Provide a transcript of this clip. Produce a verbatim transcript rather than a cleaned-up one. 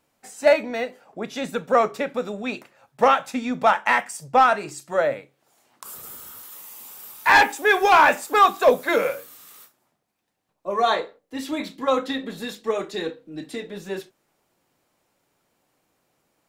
segment, which is the bro tip of the week, brought to you by Axe Body Spray. Ask me why it smells so good. All right, this week's bro tip is this bro tip, and the tip is this.